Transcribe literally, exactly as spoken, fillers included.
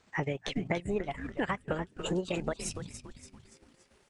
avec Basile, Raspberry et Nigelbot.